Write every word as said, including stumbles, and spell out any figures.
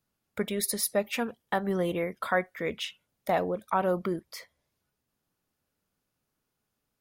produced a Spectrum emulator cartridge that would auto-boot.